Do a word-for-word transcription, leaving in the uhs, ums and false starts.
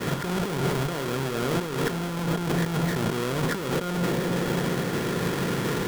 中共情报人员为中央军区取得这般